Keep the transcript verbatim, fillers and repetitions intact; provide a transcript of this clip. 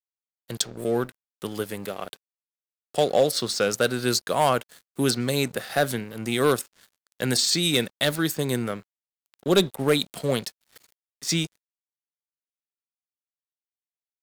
and toward the living God. Paul also says that it is God who has made the heaven and the earth and the sea and everything in them. What a great point. See,